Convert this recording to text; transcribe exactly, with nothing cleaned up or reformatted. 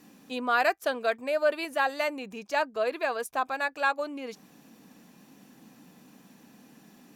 इमारत संघटनेवरवीं जाल्ल्या निधीच्या गैरव्यवस्थापनाक लागून निर्